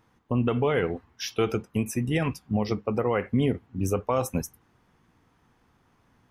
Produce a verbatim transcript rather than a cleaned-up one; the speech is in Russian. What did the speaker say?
Он добавил, что этот инцидент может подорвать мир, безопасность